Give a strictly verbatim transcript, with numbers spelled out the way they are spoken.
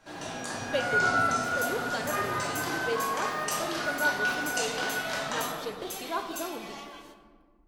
పెట్టుబడి సంస్థలు కనబడిన ఫీజులు పేరున విపరీతంగా వసూలు చేయడం నాకు చెడ్డ చిరాకుగా ఉంది.